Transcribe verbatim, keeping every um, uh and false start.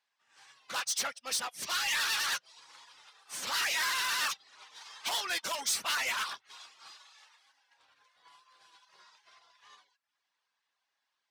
God's church must have fire. Fire. Holy Ghost fire.